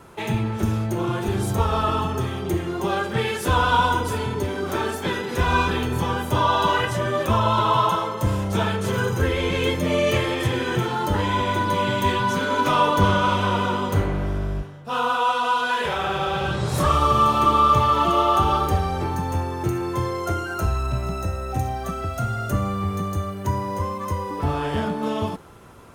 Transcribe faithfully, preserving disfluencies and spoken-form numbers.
What is found in you, what results in you, has been coming for far too long. Time to breathe me in, bring me into the world. I am strong. I am the